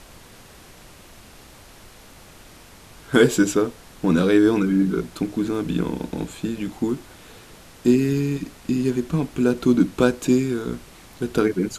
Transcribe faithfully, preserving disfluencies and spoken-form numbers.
Ouais, c'est ça. On est arrivé, on a vu euh, ton cousin habillé en, en fille, du coup. Et et il y avait pas un plateau de pâté. Euh... Là, t'arrives à une